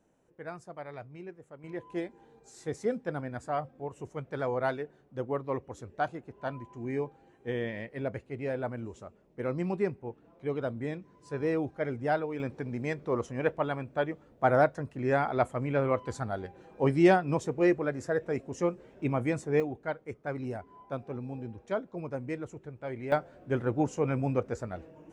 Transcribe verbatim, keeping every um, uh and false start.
Esperanza para las miles de familias que se sienten amenazadas por sus fuentes laborales de acuerdo a los porcentajes que están distribuidos eh, en la pesquería de la merluza. Pero al mismo tiempo creo que también se debe buscar el diálogo y el entendimiento de los señores parlamentarios para dar tranquilidad a las familias de los artesanales. Hoy día no se puede polarizar esta discusión y más bien se debe buscar estabilidad, tanto en el mundo industrial como también la sustentabilidad del recurso en el mundo artesanal.